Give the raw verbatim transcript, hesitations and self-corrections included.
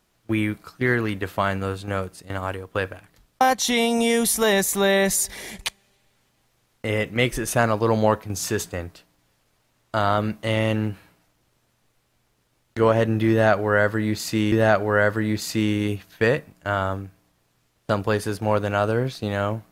we clearly define those notes in audio playback. Watching useless. It makes it sound a little more consistent. Um, and go ahead and do that wherever you see that wherever you see fit. Um, some places more than others, you know.